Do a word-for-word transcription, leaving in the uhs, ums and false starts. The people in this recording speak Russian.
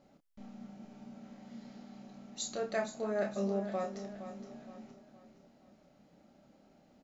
что такое лопат